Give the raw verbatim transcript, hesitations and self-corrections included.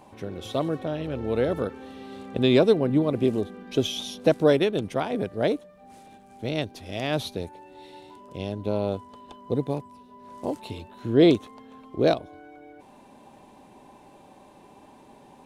during the summertime and whatever. And then the other one, you want to be able to just step right in and drive it, right? Fantastic. And uh, what about, okay, great. Well,